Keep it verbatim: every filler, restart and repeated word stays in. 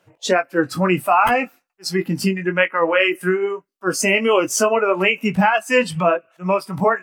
chapter twenty-five. As we continue to make our way through First Samuel, it's somewhat of a lengthy passage, but the most important